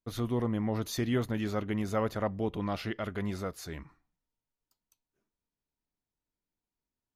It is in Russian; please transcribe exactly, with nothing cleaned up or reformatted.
процедурами может серьезно дезорганизовать работу нашей Организации.